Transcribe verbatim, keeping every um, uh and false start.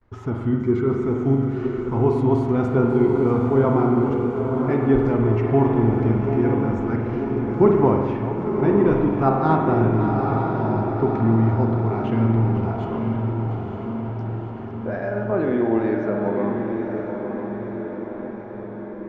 Összefügg és összefut a hosszú-hosszú esztendők folyamán. Most egyértelműen sportolóként kérdezlek, hogy vagy? Mennyire tudtál átállni a tokiói hat órás elindulásra? De nagyon jól érzem magam.